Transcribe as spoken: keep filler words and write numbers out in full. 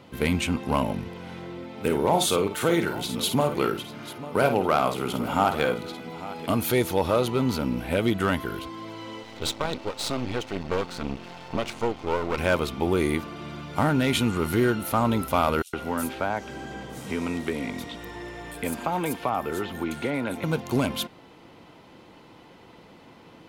of ancient Rome. They were also traitors and smugglers, rabble-rousers and hotheads, unfaithful husbands and heavy drinkers. Despite what some history books and much folklore would have us believe, our nation's revered founding fathers were in fact human beings. In Founding Fathers, we gain an intimate glimpse